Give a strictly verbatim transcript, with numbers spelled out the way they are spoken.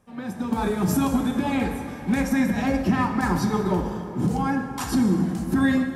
Don't mess nobody else up with the dance. Next is the eight count bounce. You're gonna go one, two, three.